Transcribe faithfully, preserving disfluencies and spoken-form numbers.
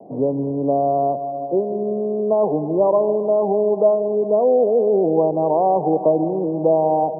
جميلا إنهم يرونه بعيدا ونراه قريبا